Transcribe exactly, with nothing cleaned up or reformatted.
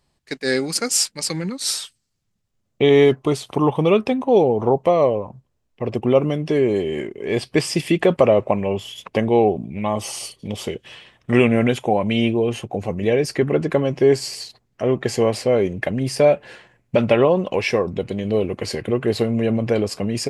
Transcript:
que te usas, más o menos? Eh, pues por lo general tengo ropa particularmente específica para cuando s- tengo unas, no sé, reuniones con amigos o con familiares, que prácticamente es algo que se basa en camisa, pantalón o short, dependiendo de lo que sea. Creo que soy muy amante de las camisas.